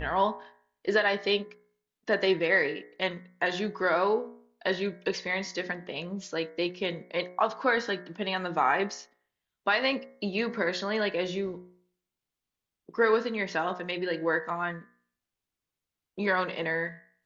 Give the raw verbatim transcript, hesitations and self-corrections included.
general is that I think that they vary. And as you grow, as you experience different things, like they can, and of course, like depending on the vibes. But I think you personally, like as you grow within yourself and maybe like work on your own inner